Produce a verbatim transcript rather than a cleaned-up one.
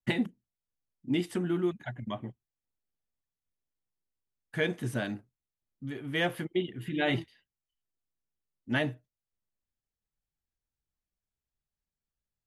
Nicht zum Lulu und Kacke machen. Könnte sein. Wäre für mich vielleicht. Nein.